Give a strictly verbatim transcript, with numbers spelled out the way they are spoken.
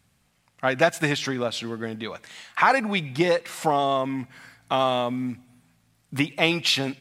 All right, that's the history lesson we're going to deal with. How did we get from um, the ancient